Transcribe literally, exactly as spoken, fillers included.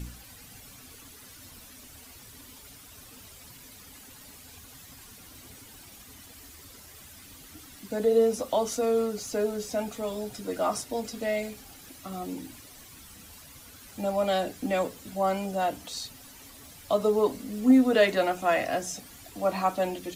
But it is also so central to the gospel today. Um, and I want to note one that, although we would identify as what happened between